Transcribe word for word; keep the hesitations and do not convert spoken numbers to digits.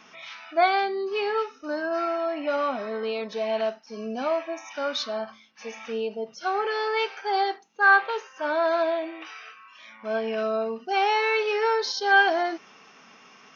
Then you flew your Learjet up to Nova Scotia to see the total eclipse of the sun. Well, you're where you should